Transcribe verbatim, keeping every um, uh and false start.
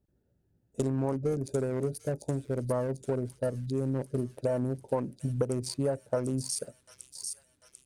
El molde del cerebro está conservado por estar lleno el cráneo con breccia caliza.